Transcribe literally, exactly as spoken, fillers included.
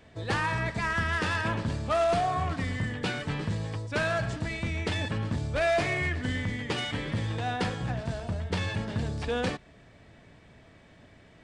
Like I hold you, touch me, baby, like I touch